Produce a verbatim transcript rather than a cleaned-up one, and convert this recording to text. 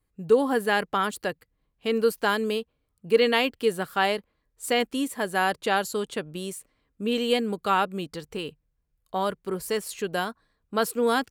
دو ہزار پانچ تک ہندوستان میں گرینائٹ کے ذخائر سینتیس ہزار چار سو چھبیس ملین مکعب میٹر تھے اور پروسیس شدہ مصنوعات